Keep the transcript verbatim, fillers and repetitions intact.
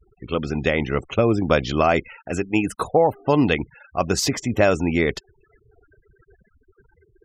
The club is in danger of closing by July as it needs core funding of the sixty thousand a year